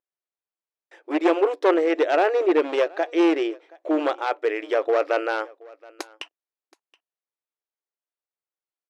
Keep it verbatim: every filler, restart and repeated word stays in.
William Ruto nĩ hĩndĩ araninire mĩaka ĩrĩ kuma ambĩrĩria gwathana.